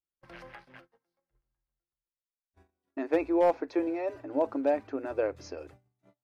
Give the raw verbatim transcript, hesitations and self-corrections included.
And thank you all for tuning in, and welcome back to another episode.